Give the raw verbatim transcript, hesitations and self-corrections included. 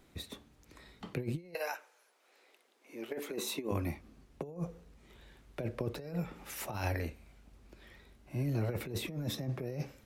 Preghiera e riflessione per poter fare. E la riflessione sempre è